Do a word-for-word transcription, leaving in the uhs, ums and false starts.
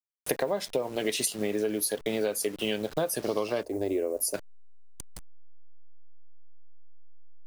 такова, что многочисленные резолюции Организации Объединенных Наций продолжают игнорироваться.